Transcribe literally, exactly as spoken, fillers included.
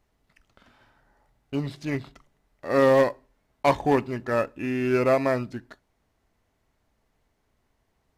инстинкт э, охотника и романтик